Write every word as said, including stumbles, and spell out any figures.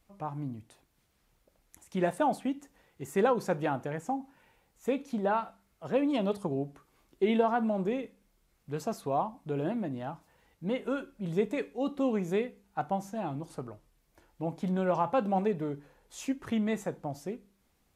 par minute. Ce qu'il a fait ensuite, et c'est là où ça devient intéressant, c'est qu'il a réuni un autre groupe et il leur a demandé de s'asseoir de la même manière, mais eux, ils étaient autorisés à penser à un ours blanc. Donc il ne leur a pas demandé de supprimer cette pensée,